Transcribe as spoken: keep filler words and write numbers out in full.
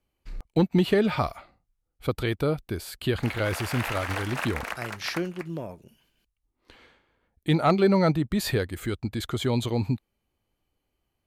Und Michael H., Vertreter des Kirchenkreises in Fragen Religion. Einen schönen guten Morgen. In Anlehnung an die bisher geführten Diskussionsrunden